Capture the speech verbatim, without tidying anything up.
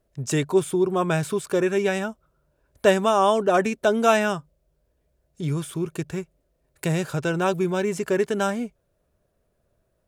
जेको सूरु मां महसूसु करे रही आहियां, तंहिं मां आउं ॾाढी तंग आहियां। इहो सूरु किथे कंहिं ख़तरनाक बीमारीअ जे करे त नाहे?